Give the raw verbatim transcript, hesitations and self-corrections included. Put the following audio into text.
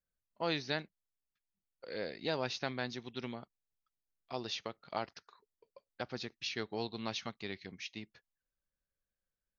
O yüzden e, yavaştan bence bu duruma alışmak, artık yapacak bir şey yok, olgunlaşmak gerekiyormuş deyip